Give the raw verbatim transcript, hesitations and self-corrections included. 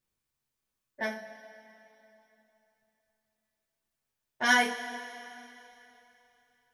Ah, ai